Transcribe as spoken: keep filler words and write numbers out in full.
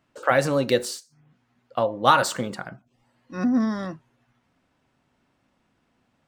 surprisingly gets a lot of screen time. Mm-hmm.